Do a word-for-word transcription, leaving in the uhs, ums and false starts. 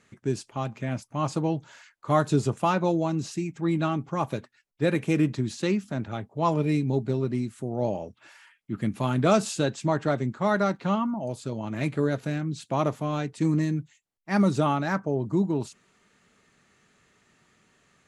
this podcast possible. CARTS is a five oh one c three nonprofit dedicated to safe and high-quality mobility for all. You can find us at smart driving car dot com, also on Anchor F M, Spotify, TuneIn, Amazon, Apple, Google.